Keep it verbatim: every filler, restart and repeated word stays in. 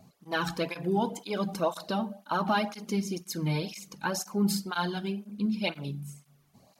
Nach der Geburt ihrer Tochter arbeitete sie zunächst als Kunstmalerin in Chemnitz.